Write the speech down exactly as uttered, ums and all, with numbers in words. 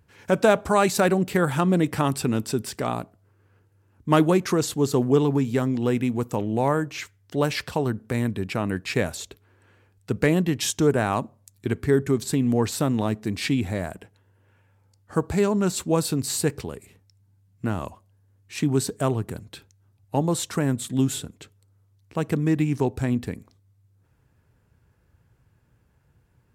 At that price, I don't care how many consonants it's got. My waitress was a willowy young lady with a large, flesh-colored bandage on her chest. The bandage stood out. It appeared to have seen more sunlight than she had. Her paleness wasn't sickly. No, she was elegant, almost translucent, like a medieval painting.